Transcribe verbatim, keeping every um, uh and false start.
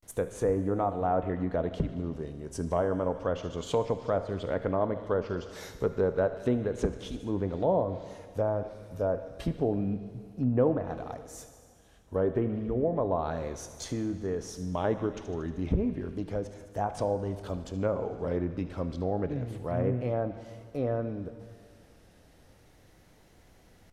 that say you're not allowed here, you got to keep moving. It's environmental pressures or social pressures or economic pressures, but the, that thing that says keep moving along, that, that people nomadize, right? They normalize to this migratory behavior because that's all they've come to know, right? It becomes normative, mm-hmm. right? And, and